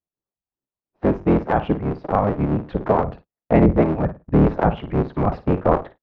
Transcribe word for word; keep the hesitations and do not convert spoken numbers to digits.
Since these attributes are unique to God, anything with these attributes must be God.